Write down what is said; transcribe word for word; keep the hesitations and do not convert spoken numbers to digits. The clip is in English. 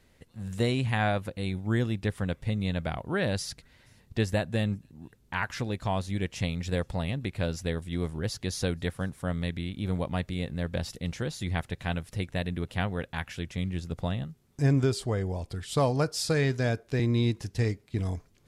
they have a really different opinion about risk, does that then actually cause you to change their plan because their view of risk is so different from maybe even what might be in their best interest? So you have to kind of take that into account where it actually changes the plan? In this way, Walter. So let's say that they need to take, you know,